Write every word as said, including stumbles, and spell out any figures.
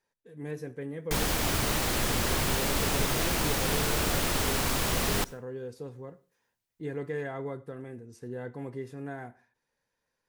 me desempeñé por el desarrollo de software y es lo que hago actualmente. Entonces ya como que hice una,